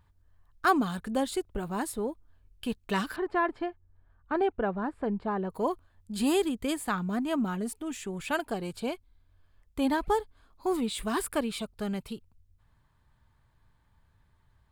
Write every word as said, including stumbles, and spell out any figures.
આ માર્ગદર્શિત પ્રવાસો કેટલા ખર્ચાળ છે અને પ્રવાસ સંચાલકો જે રીતે સામાન્ય માણસનું શોષણ કરે છે તેના પર હું વિશ્વાસ કરી શકતો નથી.